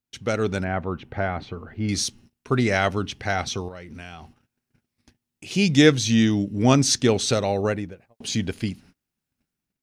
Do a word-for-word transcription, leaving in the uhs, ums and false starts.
better than average passer. He's pretty average passer right now. He gives you one skill set already that helps you defeat